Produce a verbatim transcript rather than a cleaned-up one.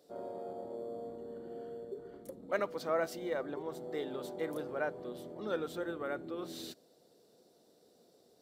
Bueno, pues ahora sí hablemos de los héroes baratos. Uno de los héroes baratos